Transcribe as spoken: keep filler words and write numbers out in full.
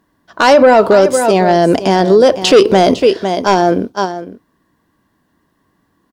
eyebrow growth eyebrow serum growth and lip and treatment, lip treatment um, um,